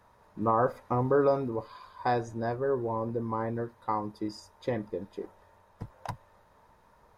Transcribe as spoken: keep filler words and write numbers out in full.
Northumberland has never won the Minor Counties Championship.